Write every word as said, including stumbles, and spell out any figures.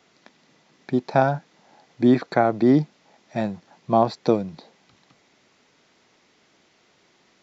Pita Beef Galbi and Minestrone